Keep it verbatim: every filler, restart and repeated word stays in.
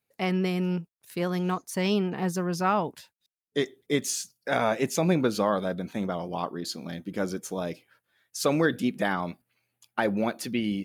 and then feeling not seen as a result. It it's, uh, it's something bizarre that I've been thinking about a lot recently because it's like somewhere deep down, I want to be